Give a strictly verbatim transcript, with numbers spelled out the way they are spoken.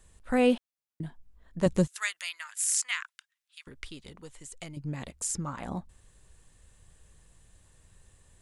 Pray that the thread may not snap, he repeated with his enigmatic smile.